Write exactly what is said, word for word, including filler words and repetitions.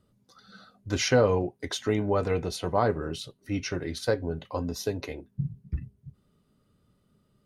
The show "Extreme Weather: The Survivors" featured a segment on the sinking.